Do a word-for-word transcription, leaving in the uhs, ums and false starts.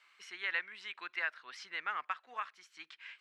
Essayer à la musique, au théâtre et au cinéma un parcours artistique.